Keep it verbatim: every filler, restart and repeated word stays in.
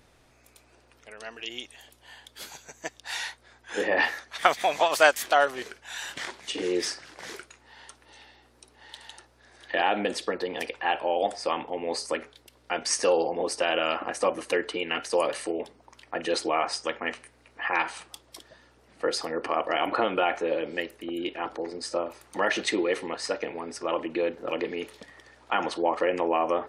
Gotta remember to eat. Yeah. I'm almost that starving. Jeez. Yeah, I haven't been sprinting like at all, so I'm almost like I'm still almost at uh I still have the thirteen. I'm still at full. I just lost like my half first hunger pop. Right, I'm coming back to make the apples and stuff. We're actually two away from a second one, so that'll be good. That'll get me. I almost walked right in the lava.